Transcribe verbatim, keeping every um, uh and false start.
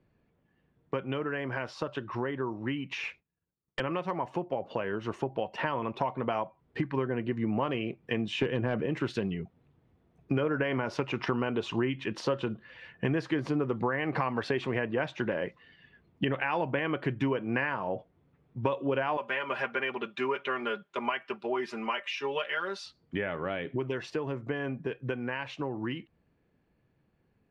but Notre Dame has such a greater reach. And I'm not talking about football players or football talent. I'm talking about people that are going to give you money and sh- and have interest in you. Notre Dame has such a tremendous reach. It's such a, and this gets into the brand conversation we had yesterday. You know, Alabama could do it now, but would Alabama have been able to do it during the, the Mike Du Bois and Mike Shula eras? Yeah, right. Would there still have been the, the national reach?